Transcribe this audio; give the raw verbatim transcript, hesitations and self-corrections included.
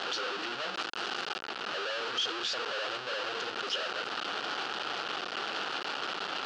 és acolida, allò d'aconseguir-se el pagament de la mútua imposada.